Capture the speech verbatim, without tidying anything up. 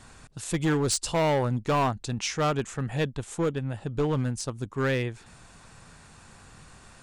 The figure was tall and gaunt and shrouded from head to foot in the habiliments of the grave.